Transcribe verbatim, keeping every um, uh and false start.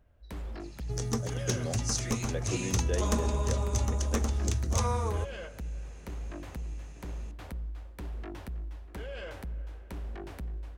Actuellement, la commune d'Aïdania est active.